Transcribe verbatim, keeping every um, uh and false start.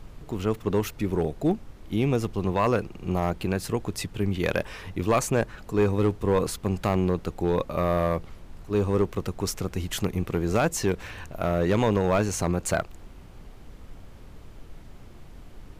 Вже впродовж півроку, і ми запланували на кінець року ці прем'єри. І, власне, коли я говорив про спонтанну таку, коли я говорив про таку стратегічну імпровізацію, я мав на увазі саме це.